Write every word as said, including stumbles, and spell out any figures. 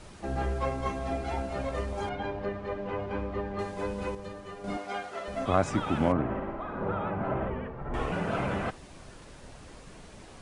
Classico Mall.